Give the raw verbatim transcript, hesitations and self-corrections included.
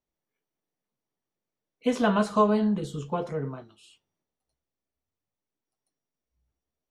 Es la más joven de sus cuatro hermanos.